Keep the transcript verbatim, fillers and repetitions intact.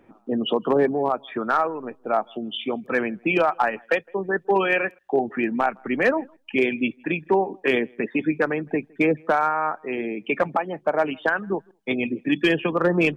nosotros hemos accionado nuestra función preventiva a efectos de poder confirmar primero que el distrito eh, específicamente qué está, eh, qué campaña está realizando en el distrito y en su corregimiento,